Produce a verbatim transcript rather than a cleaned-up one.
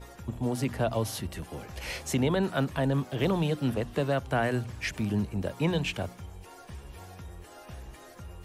und Musiker aus Südtirol. Sie nehmen an einem renommierten Wettbewerb teil, spielen in der Innenstadt